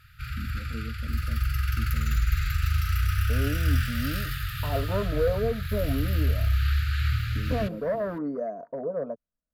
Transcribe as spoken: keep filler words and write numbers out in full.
Algo nuevo en tu vida. Tu novia. O bueno, la